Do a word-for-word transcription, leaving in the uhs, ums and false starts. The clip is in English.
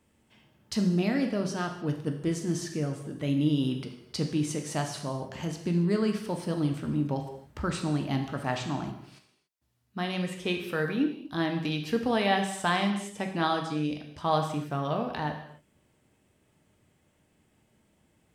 To marry those up with the business skills that they need to be successful has been really fulfilling for me, both personally and professionally. My name is Kate Furby. I'm the A A S Science Technology Policy Fellow at